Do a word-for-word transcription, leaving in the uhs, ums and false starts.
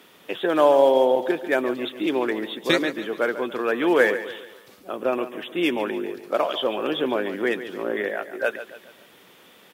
E sono, questi hanno gli stimoli, sicuramente sì. Giocare contro la Juve avranno più stimoli, però insomma noi siamo in Juventus, non è che al di là di